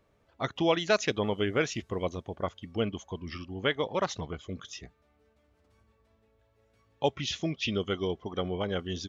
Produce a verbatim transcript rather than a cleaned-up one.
Aktualizacja do nowej wersji wprowadza poprawki błędów kodu źródłowego oraz nowe funkcje. Opis funkcji nowego oprogramowania w języku